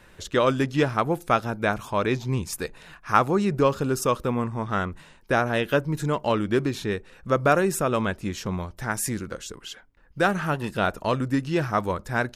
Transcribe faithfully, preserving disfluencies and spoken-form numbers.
که آلودگی هوا فقط در خارج نیست. هوای داخل ساختمان ها هم در حقیقت میتونه آلوده بشه و برای سلامتی شما تأثیر داشته باشه. در حقیقت آلودگی هوا ترکیب